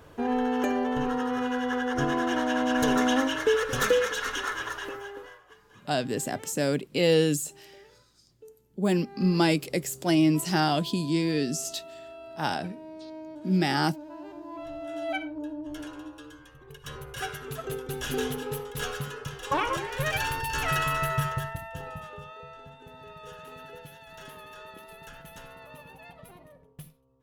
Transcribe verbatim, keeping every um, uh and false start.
Of this episode is when Mike explains how he used uh, math